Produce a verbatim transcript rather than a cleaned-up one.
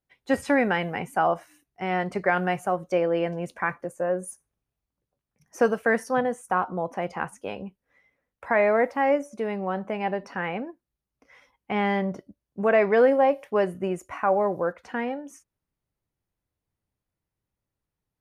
just to remind myself and to ground myself daily in these practices. So the first one is stop multitasking. Prioritize doing one thing at a time. And what I really liked was these power work times.